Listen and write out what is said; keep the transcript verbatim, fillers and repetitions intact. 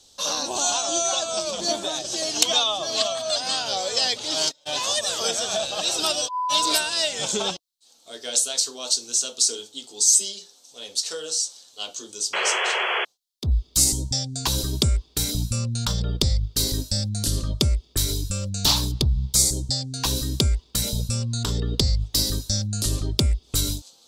Alright guys, thanks for watching this episode of Equals C. My name's Curtis, and I approve this message.